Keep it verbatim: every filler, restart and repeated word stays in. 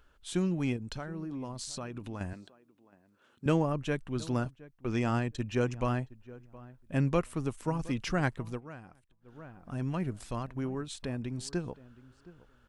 Soon we entirely lost sight of land. No object was left for the eye to judge by, and but for the frothy track of the raft, I might have thought we were standing still.